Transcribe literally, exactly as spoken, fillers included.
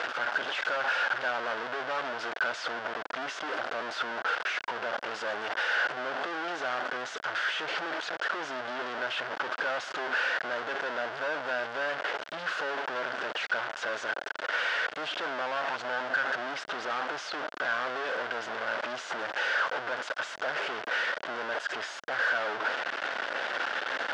Krtička hrála lidová muzika souboru písní a tanců Škoda Plzeň. Notový zápis a všechny předchozí díly našeho podcastu najdete na w w w tečka i folklor tečka c z. Ještě malá poznámka k místu zápisu právě odeznělé písně. Obec Stachy, německy Stachau,